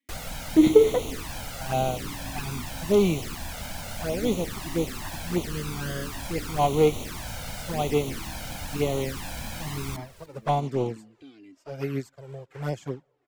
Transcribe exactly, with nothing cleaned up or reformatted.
um, and these, uh, there is a pretty good mechanism in the D S L R rig, slide in the area on the uh, front of the barn doors. So they use kind of more commercial